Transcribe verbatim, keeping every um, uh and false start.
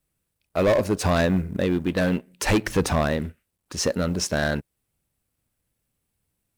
a lot of the time, maybe we don't take the time to sit and understand